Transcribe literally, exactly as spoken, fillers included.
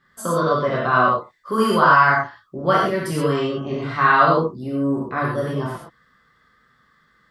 A little bit about who you are, what you're doing, and how you are living a